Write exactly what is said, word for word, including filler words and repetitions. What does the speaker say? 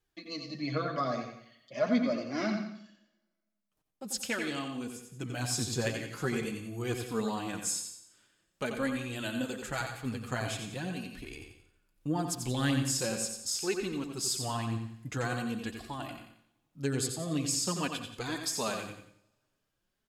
It needs to be heard by everybody, man. Let's carry on with the message that you're creating with Reliance by bringing in another track from the Crashing Down E P. Once Blind says, sleeping with the swine, drowning in decline. There is only so much backsliding